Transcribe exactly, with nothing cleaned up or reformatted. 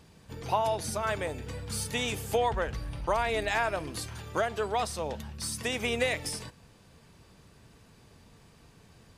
Paul Simon, Steve Forbert, Brian Adams, Brenda Russell, Stevie Nicks.